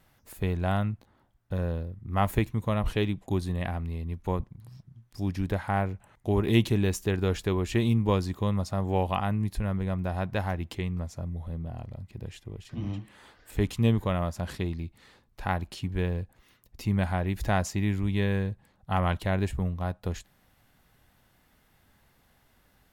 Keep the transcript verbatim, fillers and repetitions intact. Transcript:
فعلا من فکر میکنم خیلی گزینه امنیه. یعنی با وجود هر قرعه‌ای که لستر داشته باشه این بازیکن مثلا واقعا میتونم بگم در حد هری کین مثلا مهمه الان که داشته باشه. فکر نمیکنم مثلا خیلی ترکیب تیم حریف تأثیری روی عملکردش به اونقدر داشت.